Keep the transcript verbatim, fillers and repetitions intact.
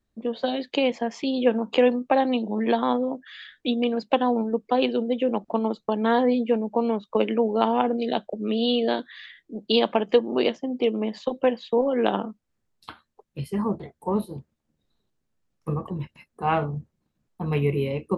Yo sabes que es así, yo no quiero irme para ningún lado, y menos para un lu- país donde yo no conozco a nadie, yo no conozco el lugar ni la comida, y aparte voy a sentirme súper sola. Esa es otra cosa. Tú no comes pescado. La mayoría de, co-